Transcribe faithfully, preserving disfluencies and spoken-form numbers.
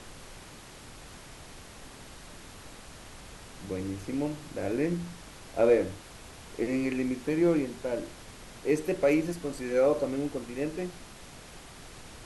Buenísimo, dale. A ver, en el hemisferio oriental, ¿este país es considerado también un continente?